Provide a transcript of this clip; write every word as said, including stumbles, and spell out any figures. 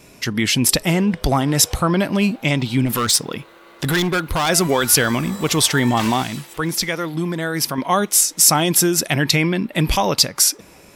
contributions to end blindness permanently and universally. The Greenberg Prize Award Ceremony, which will stream online, brings together luminaries from arts, sciences, entertainment, and politics